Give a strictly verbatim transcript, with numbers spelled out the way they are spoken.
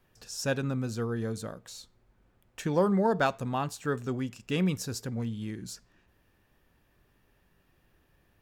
set in the Missouri Ozarks. To learn more about the Monster of the Week gaming system we use,